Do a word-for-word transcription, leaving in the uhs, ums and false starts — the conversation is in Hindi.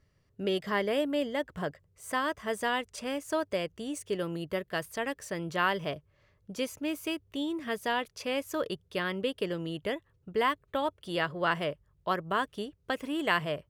मेघालय में लगभग सात हज़ार छह सौ तैंतीस किलोमीटर का सड़क संजाल है, जिसमें से तीन हज़ार छह सौ इक्यानबे किलोमीटर ब्लैक टॉप किया हुआ है और बाकी पथरीला है।